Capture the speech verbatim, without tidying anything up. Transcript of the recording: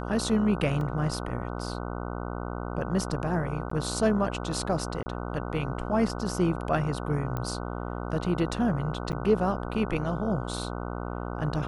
I soon regained my spirits. But Mister Barry was so much disgusted at being twice deceived by his grooms that he determined to give up keeping a horse, and to